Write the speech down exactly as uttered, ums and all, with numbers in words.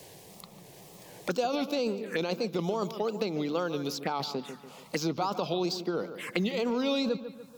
But the other thing, and I think the more important thing we learn in this passage, is about the Holy Spirit. And, and really, the,